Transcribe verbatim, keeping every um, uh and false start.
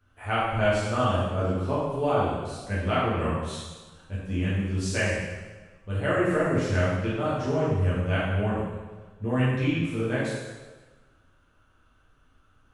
half past nine by the Club of Lilacs and Labradors at the end of the Seine. But Harry Feversham did not join him that morning, nor indeed for the next